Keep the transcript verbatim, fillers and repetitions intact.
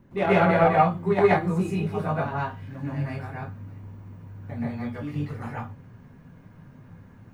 เดี๋ยวเดี๋ยวเดี๋ยวเดี๋ยวกูอยากรู้สิ่งที่เขาแบบว่าน้องนายครับแต่งงานกับพี่เถอะครับ